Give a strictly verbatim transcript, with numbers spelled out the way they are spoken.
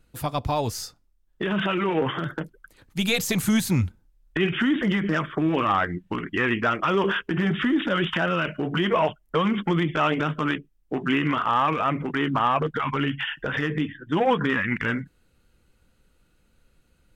Pfarrer Paus. Ja, hallo. Wie geht's den Füßen? Den Füßen geht es hervorragend, muss ich ehrlich sagen. Also mit den Füßen habe ich keinerlei Probleme. Auch sonst muss ich sagen, dass ich Probleme habe, an Problemen habe körperlich. Das hält sich so sehr in Grenzen.